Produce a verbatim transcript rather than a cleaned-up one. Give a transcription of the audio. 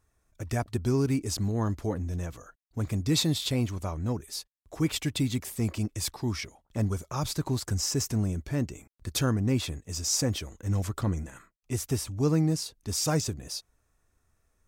Adaptability is more important than ever. When conditions change without notice, quick strategic thinking is crucial. And with obstacles consistently impending, determination is essential in overcoming them. It's this willingness, decisiveness,